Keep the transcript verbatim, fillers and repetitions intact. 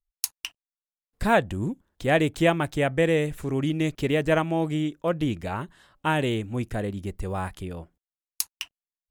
KADU kĩarĩ kĩama kĩa mbere bũrũri-inĩ kĩrĩa Jaramogi Odinga arĩ mũikarĩri gĩtĩ wakĩo.